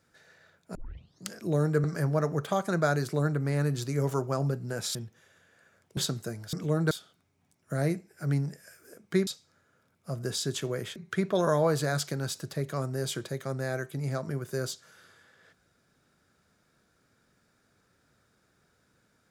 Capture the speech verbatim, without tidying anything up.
Uh, learn to, and what we're talking about is learn to manage the overwhelmedness and some things. Learn to, right? I mean, people of this situation. People are always asking us to take on this or take on that, or can you help me with this?